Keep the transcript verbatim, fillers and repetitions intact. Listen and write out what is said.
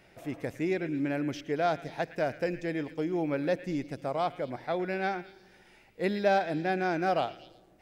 في كثير من المشكلات حتى تنجلي القيوم التي تتراكم حولنا، إلا أننا نرى